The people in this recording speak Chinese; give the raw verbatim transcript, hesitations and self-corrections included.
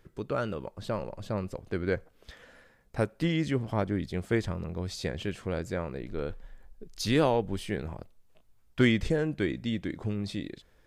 不断的往上往上走，对不对？他第一句话就已经非常能够显示出来这样的一个桀骜不驯哈，怼天怼地怼空气，